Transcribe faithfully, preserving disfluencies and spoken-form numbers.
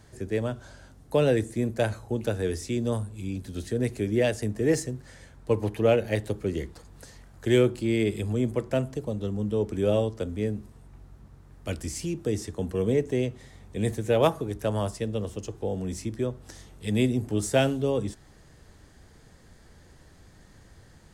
este tema con las distintas juntas de vecinos e instituciones que hoy día se interesen por postular a estos proyectos. Creo que es muy importante cuando el mundo privado también participa y se compromete en este trabajo que estamos haciendo nosotros como municipio, en ir impulsando y